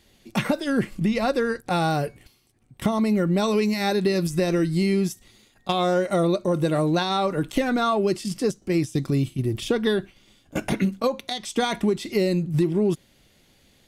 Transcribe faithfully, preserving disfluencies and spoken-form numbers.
Other, the other uh, calming or mellowing additives that are used are, are or that are allowed are caramel, which is just basically heated sugar, oak extract, which in the rules